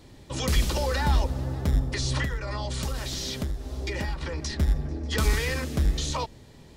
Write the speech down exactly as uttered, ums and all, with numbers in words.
would be poured out, his spirit on all flesh. It happened. Young men saw